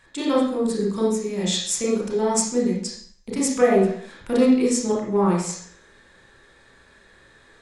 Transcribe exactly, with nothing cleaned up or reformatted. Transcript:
Do not go to the concierge sale at the last minute. It is brave, but it is not wise.